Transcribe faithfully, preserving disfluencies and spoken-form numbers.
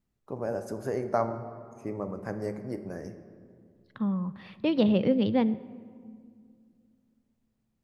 Có vẻ là Sung sẽ yên tâm khi mà mình tham gia cái dịp này. Ờ, nếu vậy thì Uyên nghĩ là